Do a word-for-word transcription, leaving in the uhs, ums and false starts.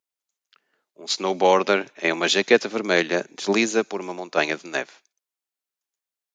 Um snowboarder em uma jaqueta vermelha desliza por uma montanha de neve.